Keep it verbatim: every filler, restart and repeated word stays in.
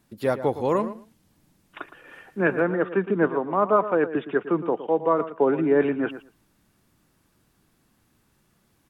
οικιακό χώρο. Ναι, Θέμη, αυτή την εβδομάδα θα επισκεφτούν το Χόμπαρτ πολλοί Έλληνες